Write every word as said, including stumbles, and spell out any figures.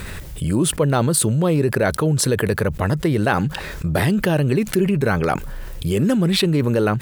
Use பண்ணாம சும்மா இருக்கிற அக்கவுண்ட்ஸ்ல கிடக்கிற பணத்தை எல்லாம் பேங்க்காரங்களே திருடிடுறாங்களாம். என்ன மனுஷங்க இவங்கெல்லாம்!